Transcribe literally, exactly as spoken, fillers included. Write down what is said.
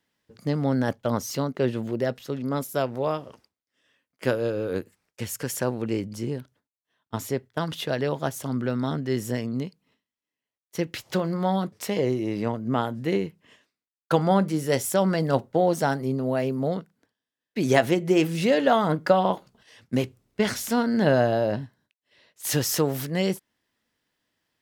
Tenait mon attention, que je voulais absolument savoir que qu'est-ce que ça voulait dire. En septembre, je suis allée au rassemblement des aînés. Tu sais, puis tout le monde, tu sais, ils ont demandé comment on disait ça, ménopause en Inuaïmoun. Puis il y avait des vieux là encore, mais personne euh, se souvenait.